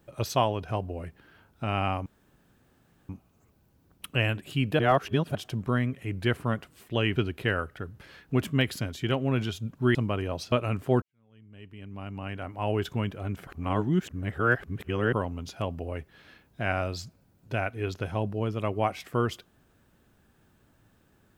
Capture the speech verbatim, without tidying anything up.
a solid Hellboy. Um, and he does to bring a different flavor to the character, which makes sense. You don't want to just read somebody else. But unfortunately, maybe in my mind, I'm always going to unfair Perlman's Hellboy, as that is the Hellboy that I watched first.